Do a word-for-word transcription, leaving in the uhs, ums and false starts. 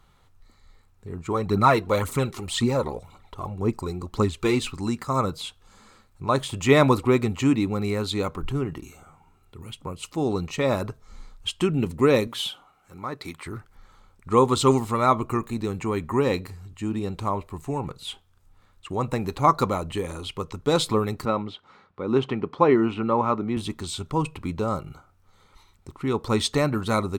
They're joined tonight by a friend from Seattle, Tom Wakeling, who plays bass with Lee Konitz and likes to jam with Greg and Judy when he has the opportunity. The restaurant's full, and Chad, a student of Greg's and my teacher, drove us over from Albuquerque to enjoy Greg, Judy, and Tom's performance. It's one thing to talk about jazz, but the best learning comes by listening to players who know how the music is supposed to be done. The trio plays standards out of the